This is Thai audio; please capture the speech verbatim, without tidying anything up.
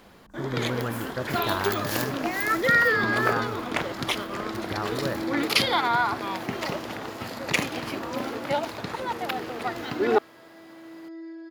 พรุ่งนี้มันวันหยุดราชการนะยาวด้วย